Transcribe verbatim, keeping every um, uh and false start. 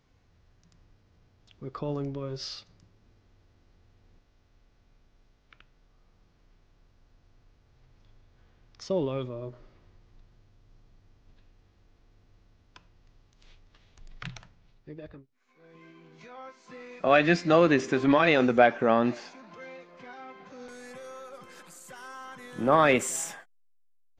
We're calling, boys. It's all over. Maybe I can... Oh, I just noticed there's money on the background. Nice.